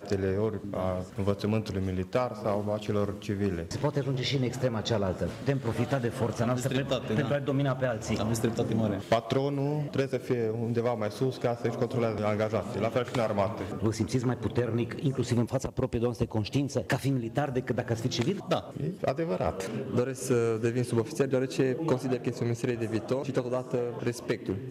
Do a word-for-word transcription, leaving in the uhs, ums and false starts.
ori a învățământului militar sau a celor civile. Se poate ajunge și în extrema cealaltă. Putem profita de forța noastră dreptate, pentru da. a domina pe alții. Am dreptate mare. Patronul trebuie să fie undeva mai sus ca să-și controleze angajații, la fel și în armată. Vă simțiți mai puternic, inclusiv în fața propriei noastre conștiință, ca fi militar decât dacă ați fi civil? Da, e adevărat. Doresc să devin subofițer deoarece consider că este o meserie de viitor și totodată respectul.